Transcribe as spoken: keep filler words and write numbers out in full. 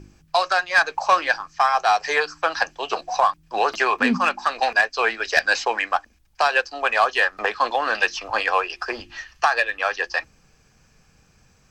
澳大利亚的矿也很发达，它也分很多种矿，我就煤矿的矿工来做一个简单说明吧。大家通过了解煤矿工人的情况以后，也可以大概的了解在